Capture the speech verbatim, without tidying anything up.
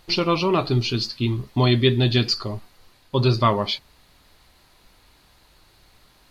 przerażona tym wszystkim, moje biedne dziecko — odezwała się.